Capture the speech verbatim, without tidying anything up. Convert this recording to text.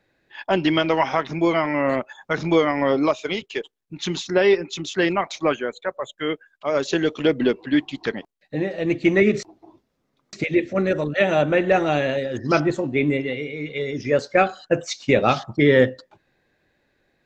عندما نروح راك تمورا راك تمورا لافريك نتمسلاي نتمسلاينا في لاجاسكا باسكو سي لو كلوب لو بلو تيتري. انا كي نايت التليفون يضل ما الا زعما دي صوت ديال جاسكا تسكيرا